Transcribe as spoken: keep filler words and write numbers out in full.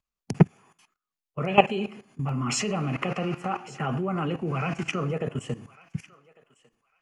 Horregatik, Balmaseda merkataritza eta aduana leku garrantzitsua bilakatu zen.